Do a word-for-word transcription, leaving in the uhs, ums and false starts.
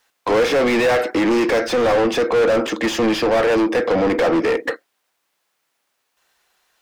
Kohesio bideak irudikatzen laguntzeko erantzukizun izugarria dute komunikabideek.